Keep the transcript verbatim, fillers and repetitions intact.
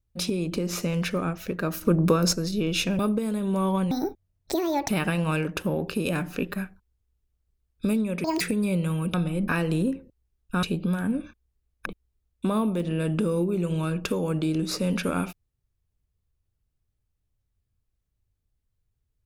tye ite Central Africa Football Association ma bene moko ni teke ngolo tuko ki Africa. Me nyuto cwinye nongo Ahmed Ali Tijman ma obedo ladoo wilo ngolo tuko odilo Central Africa.